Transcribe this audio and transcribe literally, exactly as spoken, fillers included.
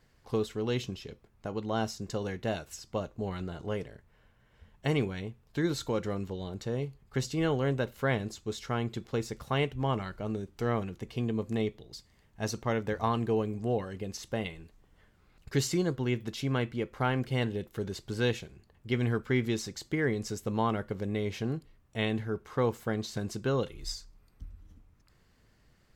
close relationship that would last until their deaths, but more on that later. Anyway, through the Squadron Volante, Christina learned that France was trying to place a client monarch on the throne of the Kingdom of Naples as a part of their ongoing war against Spain. Christina believed that she might be a prime candidate for this position, given her previous experience as the monarch of a nation and her pro-French sensibilities.